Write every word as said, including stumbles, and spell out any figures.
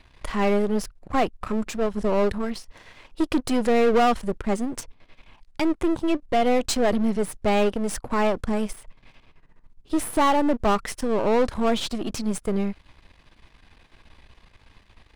Tired and was quite comfortable with the old horse. He could do very well for the present, and thinking it better to let him have his bag in this quiet place, he sat on the box till the old horse should have eaten his dinner.